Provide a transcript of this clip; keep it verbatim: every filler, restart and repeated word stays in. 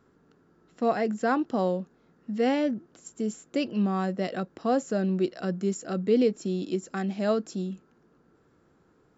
for example, there's this stigma that A person with A disability is unhealthy.